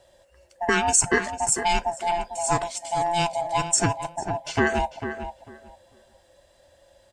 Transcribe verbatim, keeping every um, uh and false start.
Meines Erachtens werden wir mit dieser Richtlinie die derzeitige Klarheit